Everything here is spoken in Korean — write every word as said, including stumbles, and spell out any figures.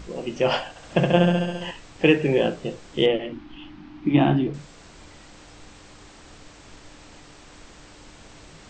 말이죠. 그랬던 것 같아요. 예. 그게 아주